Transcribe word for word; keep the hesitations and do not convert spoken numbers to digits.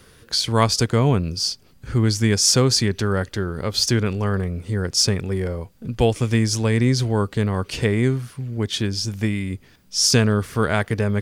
Rostic Owens, who is the Associate Director of Student Learning here at Saint Leo. Both of these ladies work in our CAVE, which is the Center for Academic